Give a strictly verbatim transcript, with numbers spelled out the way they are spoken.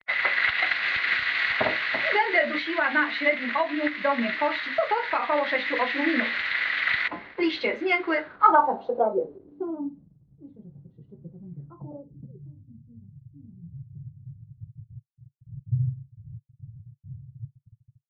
Będę dusiła na średnim ogniu do miękkości, co to trwa około sześć do ośmiu minut. Liście zmiękły, a zatem przyprawię. Hmm. Myślę, że takie przyszczypy to będzie akurat.